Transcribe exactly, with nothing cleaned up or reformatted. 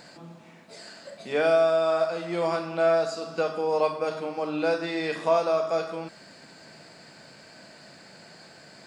يا أيها الناس اتقوا ربكم الذي خلقكم